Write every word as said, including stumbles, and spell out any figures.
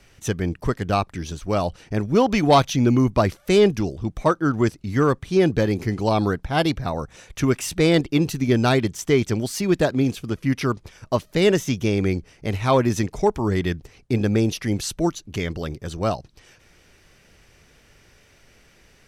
have been quick adopters as well. And we'll be watching the move by FanDuel, who partnered with European betting conglomerate Paddy Power to expand into the United States. And we'll see what that means for the future of fantasy gaming and how it is incorporated into mainstream sports gambling as well.